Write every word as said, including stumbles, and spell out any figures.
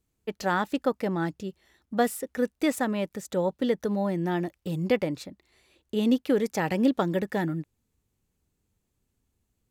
Traffic ഒക്കെ മാറ്റി bus കൃത്യസമയത്ത് സ്റ്റോപ്പിലെത്തുമോ എന്നാണ് എൻറെ ടെൻഷൻ. എനിക്ക് ഒരു ചടങ്ങിൽ പങ്കെടുക്കാനുണ്ട്.